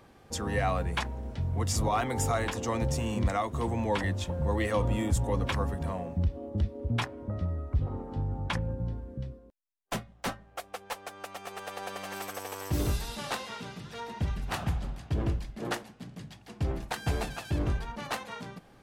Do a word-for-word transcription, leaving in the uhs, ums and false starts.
to reality, which is why I'm excited to join the team at Alcova Mortgage, where we help you score the perfect home.